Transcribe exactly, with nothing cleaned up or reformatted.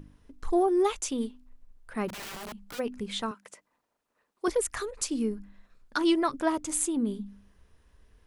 Poor Letty! cried Charlie, greatly shocked. What has come to you? Are you not glad to see me?